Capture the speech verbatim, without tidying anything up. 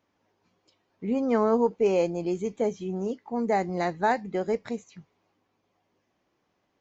L'Union européenne et les États-Unis condamnent la vague de répression.